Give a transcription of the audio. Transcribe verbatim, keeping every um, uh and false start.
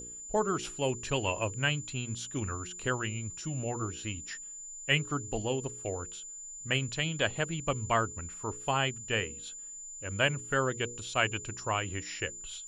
Porter's flotilla of nineteen schooners carrying two mortars each, anchored below the forts, maintained a heavy bombardment for five days, and then Farragut decided to try his ships.